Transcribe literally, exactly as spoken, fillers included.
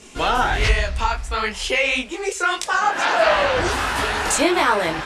Why? Yeah, pop's throwing shade. Give me some popcorn. Tim Allen,